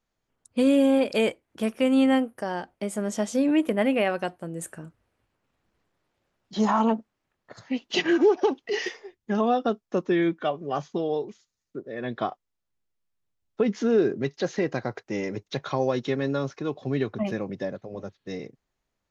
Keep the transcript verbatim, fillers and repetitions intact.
えー、え、逆になんか、え、その写真見て何がやばかったんですか？いや、なんか、やばかったというか、まあそうっすね。なんか、こいつめっちゃ背高くて、めっちゃ顔はイケメンなんですけど、コミュ力はい。ゼロみたいな友達で、